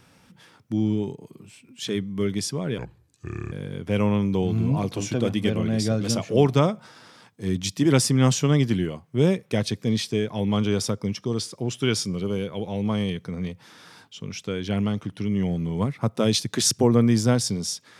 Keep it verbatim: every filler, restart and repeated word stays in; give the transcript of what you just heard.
Bu şey bölgesi var ya, e, Verona'nın da olduğu hmm, Alto Sud Adige bölgesi. Mesela şu. orada e, ciddi bir asimilasyona gidiliyor ve gerçekten işte Almanca yasaklanıyor çünkü orası Avusturya sınırı ve Almanya'ya yakın, hani sonuçta Jermen kültürünün yoğunluğu var. Hatta işte kış sporlarında izlersiniz.